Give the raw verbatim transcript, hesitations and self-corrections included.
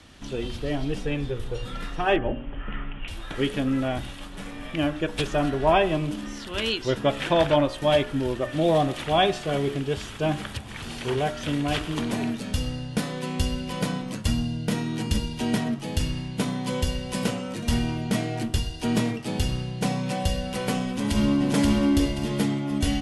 These down this end of the table, we can uh, you know, get this underway, and sweet. We've got cob on its way, we've got more on its way, so we can just uh, relax in making things.